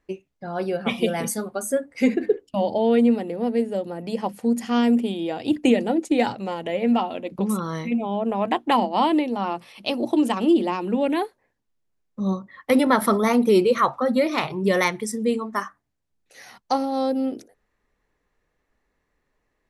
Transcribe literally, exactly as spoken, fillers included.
Trời ơi, vừa học vừa làm sao mà có sức. Trời ơi, nhưng mà nếu mà bây giờ mà đi học full time thì ờ, ít tiền lắm chị ạ. Mà đấy em bảo đấy, Đúng cuộc sống rồi. nó nó đắt đỏ á, nên là em cũng không dám nghỉ làm luôn á. Ờ. Ê, nhưng mà Phần Lan thì đi học có giới hạn giờ làm cho sinh viên không ta? Ờ,